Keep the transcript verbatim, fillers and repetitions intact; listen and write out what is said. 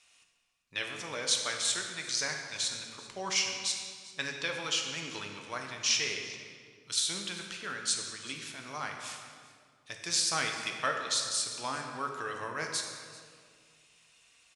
Nevertheless, by a certain exactness in the proportions, and a devilish mingling of light and shade, assumed an appearance of relief and life. At this sight, the artless and sublime worker of Arezzo